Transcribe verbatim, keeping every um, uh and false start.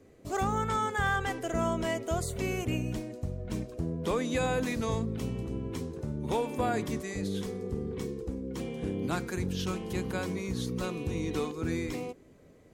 Χρόνο να μετρώ με το σφυρί, το γυάλινο γοβάκι της, να κρύψω και κανείς να μην το βρει.